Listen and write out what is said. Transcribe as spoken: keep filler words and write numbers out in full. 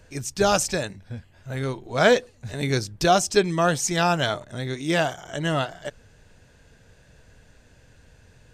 it's Dustin. And I go, what? And he goes, Dustin Marciano. And I go, yeah, I know. I,